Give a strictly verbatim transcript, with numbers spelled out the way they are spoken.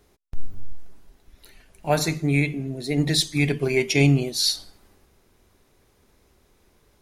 Isaac Newton was indisputably a genius.